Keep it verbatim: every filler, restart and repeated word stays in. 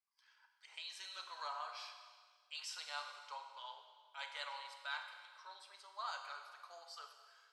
He's in the garage, eating out of the dog bowl. I get on his back and he crawls me to work over the course of